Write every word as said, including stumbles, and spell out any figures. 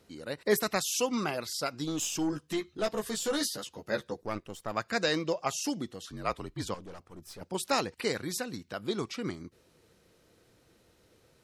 è stata sommersa di insulti. La professoressa, scoperto quanto stava accadendo, ha subito segnalato l'episodio alla polizia postale, che è risalita velocemente